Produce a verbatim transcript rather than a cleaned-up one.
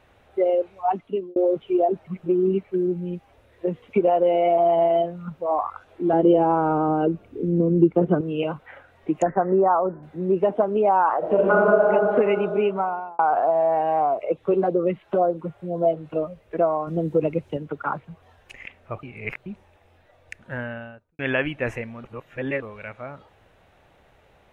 c'è altre voci, altri ritmi, respirare, non so, l'aria non di casa mia. Di casa mia, o di casa mia, tornando alla canzone di prima, eh, è quella dove sto in questo momento, però non quella che sento casa. Ok. Uh, nella vita sei modello fotografa,